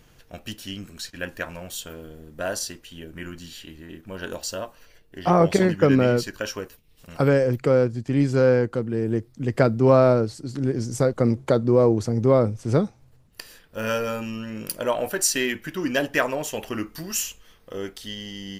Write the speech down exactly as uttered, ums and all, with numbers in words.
en picking, donc c'est l'alternance euh, basse et puis euh, mélodie. Et, et moi j'adore ça. Et ah ok, comme euh, c'est très chouette. Avec, quand tu utilises euh, comme les, les, les quatre doigts, les, ça, comme quatre doigts ou cinq doigts, c'est ça? Euh, alors en fait c'est plutôt une alternance entre le pouce euh, qui,